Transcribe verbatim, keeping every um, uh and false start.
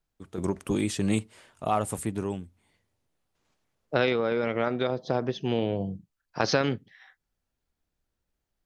تجربته ايه عشان ايه اعرف افيد رومي. ايوه ايوه، انا كان عندي واحد صاحب اسمه حسن.